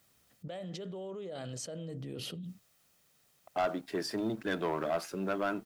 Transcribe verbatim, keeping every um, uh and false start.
Bence doğru yani. Sen ne diyorsun? Abi kesinlikle doğru. Aslında ben